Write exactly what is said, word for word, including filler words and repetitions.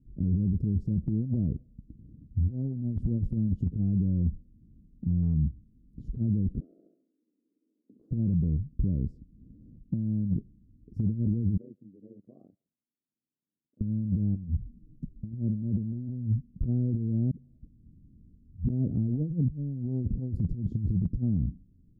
I was able to accept the invite. Very nice restaurant in Chicago. Um, Chicago, incredible place. And so they had reservations at eight o'clock. And um, I had another meeting prior to that. But I wasn't paying really close attention to the time.